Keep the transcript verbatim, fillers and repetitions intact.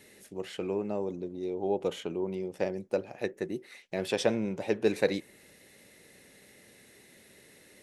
في برشلونة واللي بي وهو برشلوني وفاهم أنت الحتّة دي، يعني مش عشان باحب الفريق.